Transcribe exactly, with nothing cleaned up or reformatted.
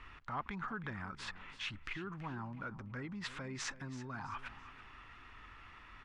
Stopping her dance, she peered round at the baby's face and laughed.